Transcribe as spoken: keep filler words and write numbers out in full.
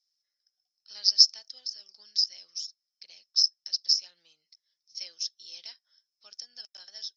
Les estàtues d'alguns déus grecs, especialment Zeus i Hera, porten de vegades